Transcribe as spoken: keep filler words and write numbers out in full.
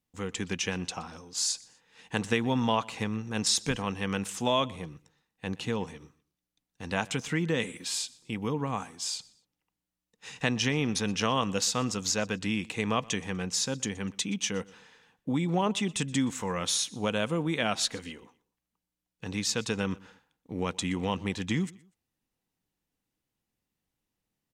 over to the Gentiles, and they will mock him, and spit on him, and flog him, and kill him. And after three days he will rise. And James and John, the sons of Zebedee, came up to him and said to him, Teacher, we want you to do for us whatever we ask of you. And he said to them, What do you want me to do?